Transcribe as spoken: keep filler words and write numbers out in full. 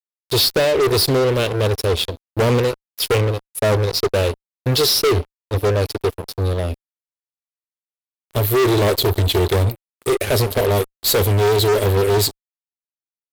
Just start with a small amount of meditation, one minute, three minutes, five minutes a day, and just see if it makes a difference in your life. I've really liked talking to you again. It hasn't felt like seven years or whatever it is.